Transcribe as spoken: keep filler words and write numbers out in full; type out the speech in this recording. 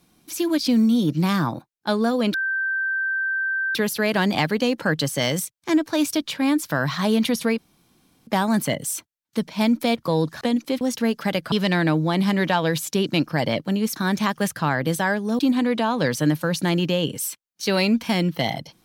gives you what you need now. A low interest rate on everyday purchases and a place to transfer high interest rate balances. The PenFed Gold PenFed rate credit card even earn a one hundred dollars statement credit when you use contactless card is our low one thousand five hundred dollars in the first ninety days. Join PenFed.